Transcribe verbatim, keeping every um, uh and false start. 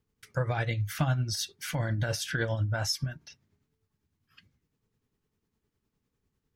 providing funds for industrial investment.